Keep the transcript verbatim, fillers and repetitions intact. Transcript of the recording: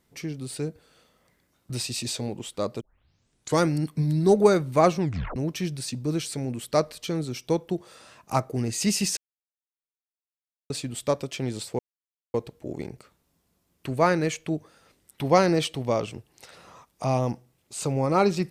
учиш да се да си си самодостатъчен. Това е много е важно да научиш да си бъдеш самодостатъчен, защото ако не си си да си достатъчен и за своята половинка. Това е нещо, това е нещо важно. А, самоанализите